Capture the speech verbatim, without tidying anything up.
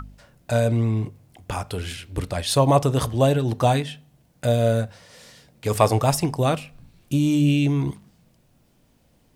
Um, pá, atores brutais. Só a malta da Reboleira, locais, uh, que ele faz um casting, claro, e...